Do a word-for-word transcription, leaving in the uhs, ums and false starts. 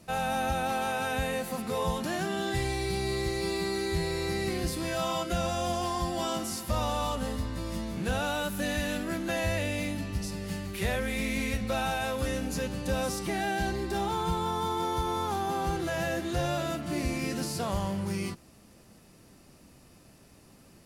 Life of golden leaves, we all know once fallen, nothing remains, carried by winds at dusk and dawn. Let love be the song we